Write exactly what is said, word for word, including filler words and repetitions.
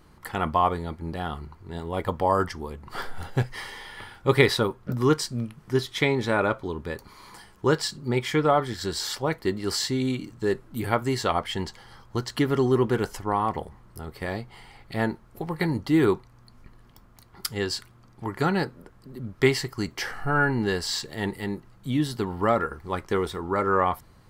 kind of bobbing up and down, you know, like a barge would. Okay, so let's let's change that up a little bit. Let's make sure the object is selected. You'll see that you have these options. Let's give it a little bit of throttle, okay? And what we're going to do is we're going to basically turn this and, and use the rudder, like there was a rudder off